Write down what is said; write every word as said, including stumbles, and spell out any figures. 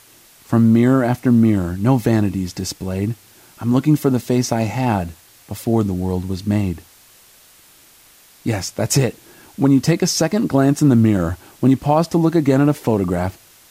From mirror after mirror, no vanities displayed, I'm looking for the face I had before the world was made. Yes, that's it. When you take a second glance in the mirror, when you pause to look again at a photograph,